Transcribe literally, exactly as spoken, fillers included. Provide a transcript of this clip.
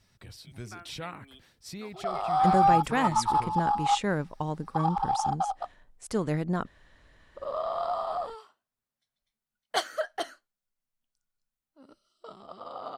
Guess visit shock. C H O Q. And though by dress we could not be sure of all the grown persons, still there had not.